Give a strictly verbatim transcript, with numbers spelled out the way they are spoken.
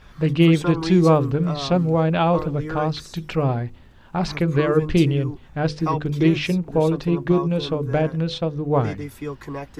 They gave the two of them some wine out of a cask to try, asking their opinion as to the condition, quality, goodness or badness of the wine.